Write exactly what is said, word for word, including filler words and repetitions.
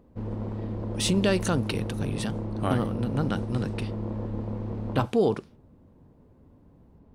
信頼関係とか言うじゃん、はい、あの な, なんだなんだっけラポール